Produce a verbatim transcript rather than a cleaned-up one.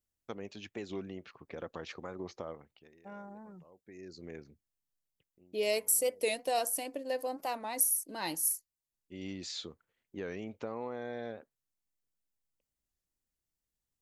Levantamento de peso olímpico, que era a parte que eu mais gostava, que aí é Ah, levantar o peso mesmo. e é que você Então, tenta sempre levantar mais, mais. isso. E aí, então, é,